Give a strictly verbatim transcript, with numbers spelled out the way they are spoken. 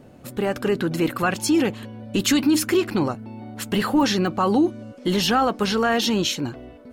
в приоткрытую дверь квартиры и чуть не вскрикнула. В прихожей на полу лежала пожилая женщина.